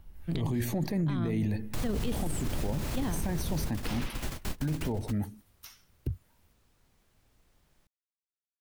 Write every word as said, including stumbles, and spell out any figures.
Rue Fontaine du Bayle, um, so trente-trois, yeah. cinq cent cinquante Le Tourne.